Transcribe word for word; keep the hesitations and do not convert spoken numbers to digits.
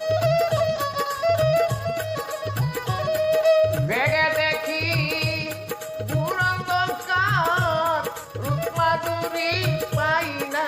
বেগে দেখি দুরঙ্গ কার রূপ মাধুরী পাই না